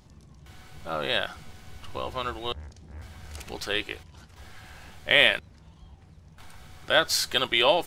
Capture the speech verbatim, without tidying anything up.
Oh yeah, twelve hundred wood. We'll take it. And that's gonna be all